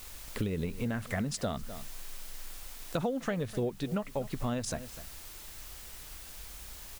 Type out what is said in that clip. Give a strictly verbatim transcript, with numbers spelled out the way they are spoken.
clearly in Afghanistan. The whole train of thought did not occupy a second.